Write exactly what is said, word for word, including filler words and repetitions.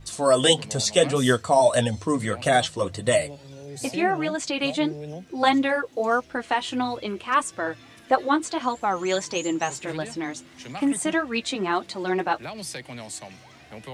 for a link to schedule your call and improve your cash flow today. If you're a real estate agent, lender, or professional in Casper that wants to help our real estate investor listeners, consider reaching out to learn about